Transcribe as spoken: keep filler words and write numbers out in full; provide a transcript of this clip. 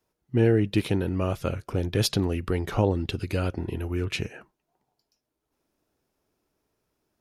Mary, Dickon and Martha clandestinely bring Colin to the garden in a wheelchair.